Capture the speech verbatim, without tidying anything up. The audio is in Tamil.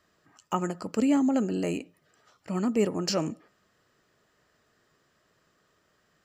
அவனுக்கு புரியாமலும் இல்லை. ரொணபீர் ஒன்றும்